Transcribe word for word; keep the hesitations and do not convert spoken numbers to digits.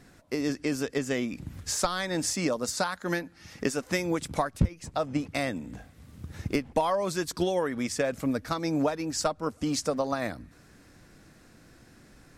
is, is, is a sign and seal. The sacrament is a thing which partakes of the end. It borrows its glory, we said, from the coming wedding supper feast of the Lamb.